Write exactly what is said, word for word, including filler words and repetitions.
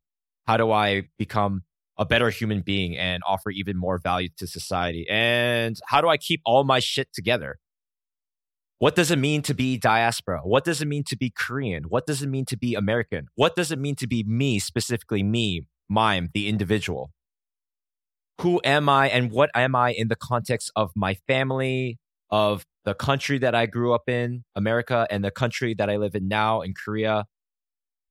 How do I become a better human being and offer even more value to society? And how do I keep all my shit together? What does it mean to be diaspora? What does it mean to be Korean? What does it mean to be American? What does it mean to be me, specifically me, Mime, the individual? Who am I and what am I in the context of my family, of the country that I grew up in, America, and the country that I live in now in Korea?